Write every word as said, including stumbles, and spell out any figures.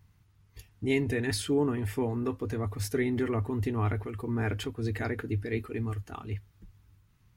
Niente e nessuno, in fondo, poteva costringerlo a continuare quel commercio così carico di pericoli mortali.